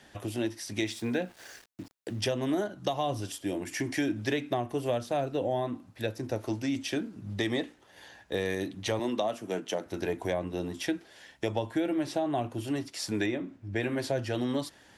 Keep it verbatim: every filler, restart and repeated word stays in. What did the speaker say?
narkozun etkisi geçtiğinde canını daha az acıtıyormuş. Çünkü direkt narkoz verseydi o an platin takıldığı için demir e, canın daha çok acıtacaktı direkt uyandığın için. Ya bakıyorum mesela narkozun etkisindeyim. Benim mesela canım nasıl